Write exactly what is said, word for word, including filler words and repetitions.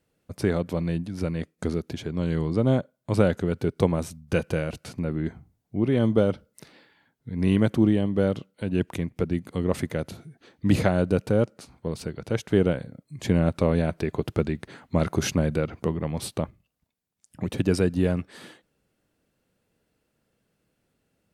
a cé hatvannégy zenék között is egy nagyon jó zene. Az elkövető Thomas Detert nevű úriember, német úriember, egyébként pedig a grafikát Michael Detert, valószínűleg a testvére csinálta, a játékot pedig Markus Schneider programozta. Úgyhogy ez egy ilyen